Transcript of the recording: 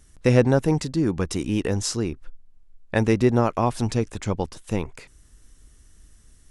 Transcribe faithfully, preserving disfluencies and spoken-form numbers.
They had nothing to do but to eat and sleep, and they did not often take the trouble to think.